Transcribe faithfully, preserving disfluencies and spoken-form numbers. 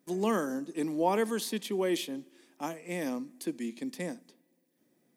learned in whatever situation I am to be content.